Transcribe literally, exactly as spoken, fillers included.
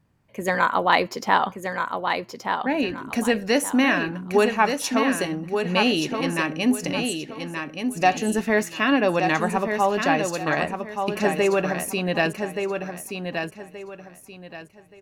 Because they're not alive to tell. Because they're not alive to tell. Right. Because if this man would have chosen, would made in that instance, in that instance, Veterans Affairs Canada would never have apologized for it because they would have seen it as because they would have seen it as because they would have seen it as